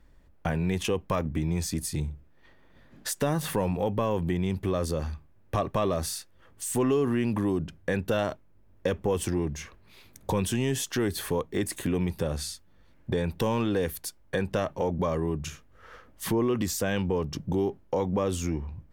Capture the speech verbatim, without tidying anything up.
and Nature Park Benin City. Start from Oba of Benin Plaza Pal- Palace, follow Ring Road, enter Airport Road. Continue straight for eight kilometers, then turn left, enter Ogba Road. Follow the signboard, go Ogba Zoo,